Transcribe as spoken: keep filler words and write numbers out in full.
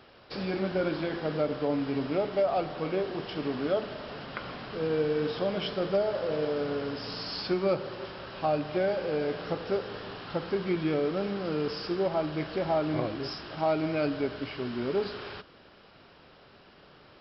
yirmi dereceye kadar donduruluyor ve alkolü uçuruluyor. E, sonuçta da e, sıvı halde e, katı katı gül yağının e, sıvı haldeki halini, halini elde etmiş oluyoruz.